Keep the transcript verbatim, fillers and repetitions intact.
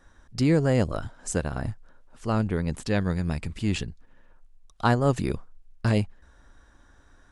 "Dear Layla," said I, floundering and stammering in my confusion, "I love you. I